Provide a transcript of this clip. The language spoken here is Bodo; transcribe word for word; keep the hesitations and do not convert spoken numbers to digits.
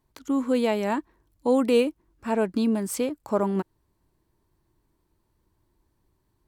त्रुहैयाआ औडे, भारतनि मोनसे खरंमा।